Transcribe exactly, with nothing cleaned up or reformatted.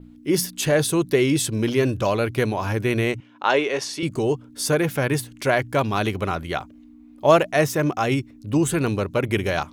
इस छह सौ तेईस मिलियन डॉलर के मुआहदे ने आई एस सी को सर-ए-फ़हरिस्त ट्रैक का मालिक बना दिया और एस एम आई दूसरे नंबर पर गिर गया।